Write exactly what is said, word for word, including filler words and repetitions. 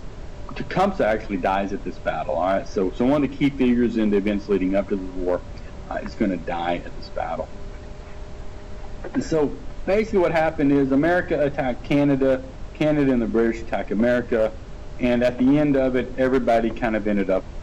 Tecumseh actually dies at this battle. All right, so so one of the key figures in the events leading up to the war uh, is going to die at this battle. And so basically, what happened is America attacked Canada, Canada and the British attacked America, and at the end of it, everybody kind of ended up